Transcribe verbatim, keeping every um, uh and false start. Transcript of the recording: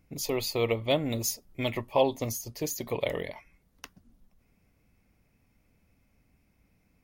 in Sarasota-Venice Metropolitan Statistical Area.